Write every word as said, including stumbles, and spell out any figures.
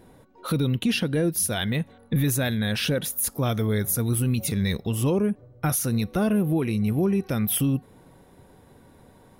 Ходунки шагают сами, вязальная шерсть складывается в изумительные узоры, а санитары волей-неволей танцуют.